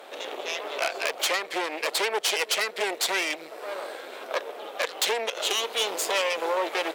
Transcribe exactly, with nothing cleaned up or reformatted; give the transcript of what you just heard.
A, a champion, a team, a champion team, a, a team. Champions say we're really good at